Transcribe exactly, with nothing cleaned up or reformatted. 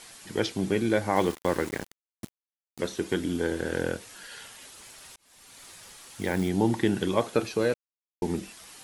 متبقاش مملة هقعد اتفرج يعني. بس في ال يعني ممكن الاكتر شوية كوميدي.